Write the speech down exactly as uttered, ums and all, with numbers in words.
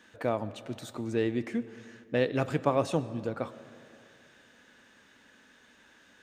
Dakar, un petit peu tout ce que vous avez vécu. Mais la préparation du Dakar.